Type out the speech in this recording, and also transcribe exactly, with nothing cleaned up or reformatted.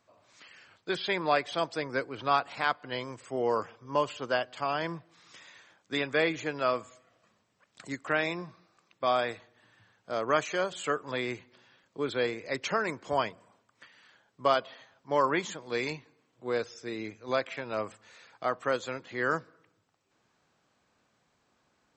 This seemed like something that was not happening for most of that time. The invasion of Ukraine by uh, Russia certainly was a, a turning point. But more recently, with the election of our president here,